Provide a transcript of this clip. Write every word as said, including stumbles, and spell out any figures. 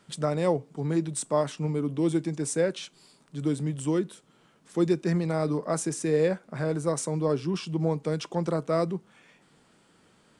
da ANEEL, por meio do despacho número doze oitenta e sete, de dois mil e dezoito, foi determinado à C C E a realização do ajuste do montante contratado